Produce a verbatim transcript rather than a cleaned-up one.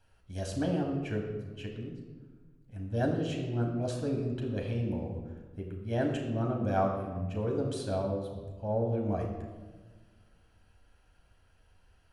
Yes, ma'am, chirped the chickens. And then as she went rustling into the haymow, they began to run about and enjoy themselves with all their might.